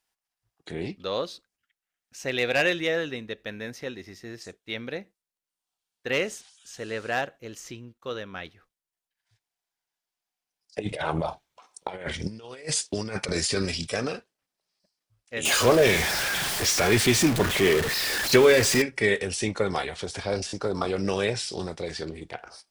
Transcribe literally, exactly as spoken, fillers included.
Ok. Dos, celebrar el Día de la Independencia el dieciséis de septiembre. Tres, celebrar el cinco de mayo. Ay, caramba. A ver, ¿no es una tradición mexicana? Es, Híjole, está difícil porque yo voy a decir que el cinco de mayo, festejar el cinco de mayo no es una tradición mexicana.